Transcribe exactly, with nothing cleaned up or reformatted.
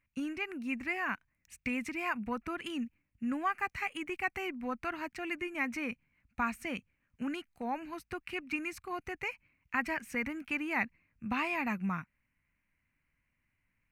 ᱤᱧᱨᱮᱱ ᱜᱤᱫᱽᱨᱟᱹᱼᱟᱜ ᱥᱴᱮᱡ ᱨᱮᱭᱟᱜ ᱵᱚᱛᱚᱨ ᱤᱧ ᱱᱚᱣᱟ ᱠᱟᱛᱷᱟ ᱤᱫᱤ ᱠᱟᱛᱮᱭ ᱵᱚᱛᱚᱨ ᱦᱚᱪᱚ ᱞᱤᱫᱤᱧᱟ ᱡᱮ ᱯᱟᱥᱮᱡ ᱩᱱᱤ ᱠᱚᱢ ᱦᱚᱥᱛᱚᱠᱷᱮᱯ ᱡᱤᱱᱤᱥ ᱠᱚ ᱦᱚᱛᱮᱛᱮ ᱟᱡᱟᱜ ᱥᱮᱹᱨᱮᱹᱧ ᱠᱮᱨᱤᱭᱟᱨ ᱵᱟᱭ ᱟᱲᱟᱜ ᱢᱟ ᱾